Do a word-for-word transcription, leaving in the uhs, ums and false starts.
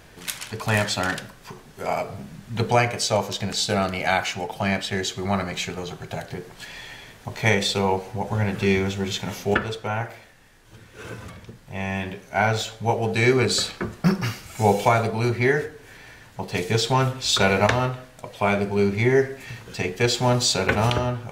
the clamps aren't, uh, the blank itself is going to sit on the actual clamps here, so we want to make sure those are protected. Okay, so what we're going to do is we're just going to fold this back, and as what we'll do is we'll apply the glue here. We'll take this one, set it on, apply the glue here, take this one, set it on,